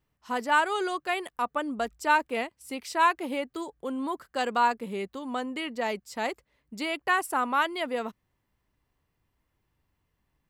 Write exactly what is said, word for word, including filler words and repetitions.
हजारो लोकनि अपन बच्चाकेँ शिक्षाक हेतु उन्मुख करबाक हेतु मन्दिर जाइत छथि जे एकटा सामान्य व्यवहार।